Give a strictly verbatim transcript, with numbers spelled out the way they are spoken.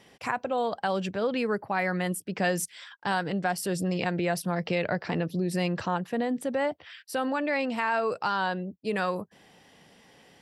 capital eligibility requirements because um, investors in the M B S market are kind of losing confidence a bit. So I'm wondering how, um, you know,